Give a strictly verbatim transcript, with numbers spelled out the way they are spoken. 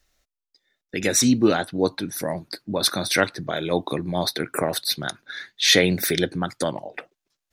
The gazebo at Waterfront was constructed by local master craftsman Shane Phillip MacDonald.